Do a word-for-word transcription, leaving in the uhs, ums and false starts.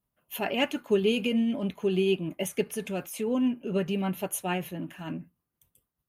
Verehrte Kolleginnen und Kollegen, es gibt Situationen, über die man verzweifeln kann.